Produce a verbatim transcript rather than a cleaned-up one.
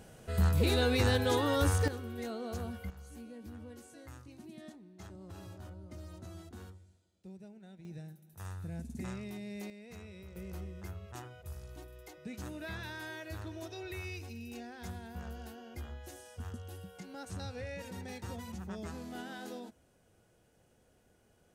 y la vida nos cambió. Sigue vivo el sentimiento. Toda una vida traté de ignorar cómo dolías, más haberme conformado